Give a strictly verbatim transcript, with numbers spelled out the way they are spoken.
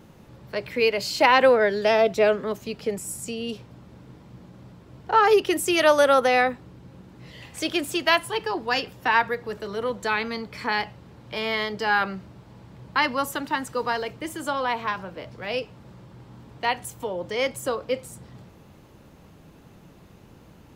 If I create a shadow or a ledge, I don't know if you can see. Oh, you can see it a little there. So you can see that's like a white fabric with a little diamond cut. And um, I will sometimes go by like, this is all I have of it, right? That's folded, so it's